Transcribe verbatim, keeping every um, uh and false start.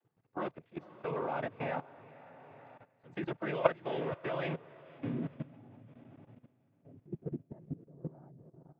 Broke a piece of the rod in half. Since these are pretty large holes we're filling,